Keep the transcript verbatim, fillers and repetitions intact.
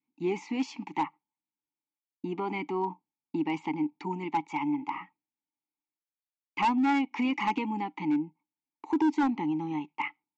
예수의 신부다. 이번에도 이발사는 돈을 받지 않는다. 다음날 그의 가게 문 앞에는 포도주 한 병이 놓여 있다.